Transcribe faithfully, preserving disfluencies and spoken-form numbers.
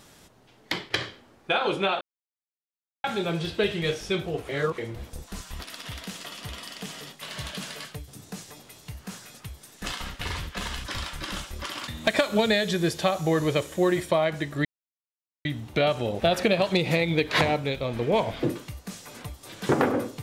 That was not happening. I'm just making a simple fairing. I cut one edge of this top board with a forty-five degree bevel. That's going to help me hang the cabinet on the wall.